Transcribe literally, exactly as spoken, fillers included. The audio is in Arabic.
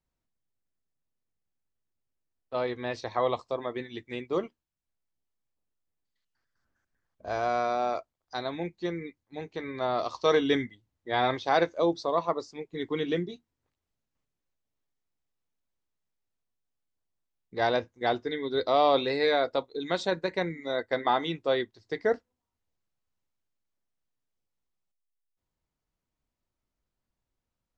طيب ماشي، احاول اختار ما بين الاتنين دول. آه انا ممكن ممكن آه، اختار الليمبي. يعني انا مش عارف قوي بصراحة، بس ممكن يكون الليمبي. جعلت جعلتني مدر... اه اللي هي، طب المشهد ده كان كان مع مين طيب تفتكر؟